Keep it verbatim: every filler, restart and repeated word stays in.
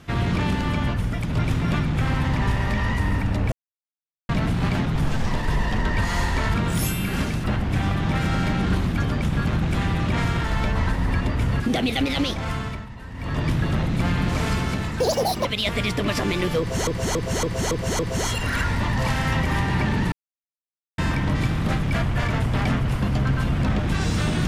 Dame, dame, dame. Debería hacer esto más a menudo.